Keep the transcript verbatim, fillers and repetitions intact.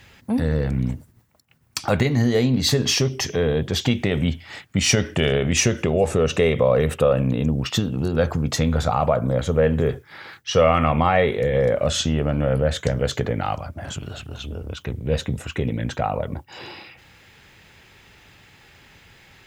Mm. Øhm, og den havde jeg egentlig selv søgt. Øh, der skete det, at vi, vi, søgte, vi søgte ordførerskaber efter en, en uges tid. Ved, hvad kunne vi tænke os at arbejde med? Og så valgte Søren og mig øh, at sige, jamen, hvad, skal, hvad skal den arbejde med? Og så videre, så videre, så videre. Hvad, skal, hvad skal vi forskellige mennesker arbejde med?